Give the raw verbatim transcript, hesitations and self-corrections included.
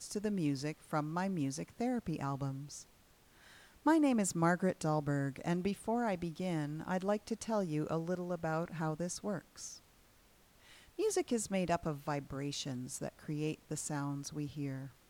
to the music from my music therapy albums. My name is Margaret Dahlberg, and before I begin, I'd like to tell you a little about how this works. Music is made up of vibrations that create the sounds we hear.